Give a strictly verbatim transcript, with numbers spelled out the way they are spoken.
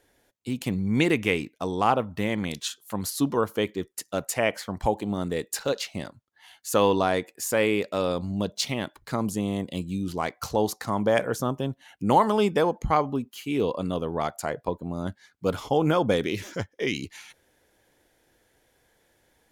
he can mitigate a lot of damage from super effective t- attacks from Pokemon that touch him. So like say a Machamp comes in and use like close combat or something. Normally they would probably kill another rock type Pokemon, but oh no, baby. Hey.